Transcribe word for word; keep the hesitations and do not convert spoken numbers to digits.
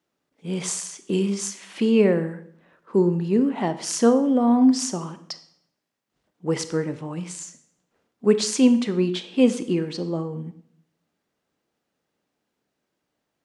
This is Fear, whom you have so long sought, whispered a voice, which seemed to reach his ears alone.